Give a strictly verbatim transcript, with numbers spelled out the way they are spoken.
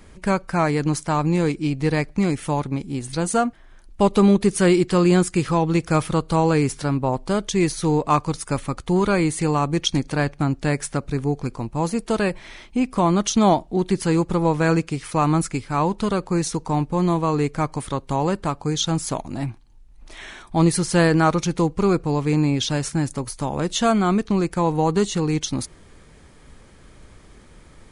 ka jednostavnijoj i direktnijoj formi izraza, potom uticaj italijanskih oblika frotole i strambota, čiji su akordska faktura i silabični tretman teksta privukli kompozitore, i konačno uticaj upravo velikih flamanskih autora koji su komponovali kako frotole, tako i šansone. Oni su se, naročito u prvoj polovini šesnaestog stoleća, nametnuli kao vodeće ličnosti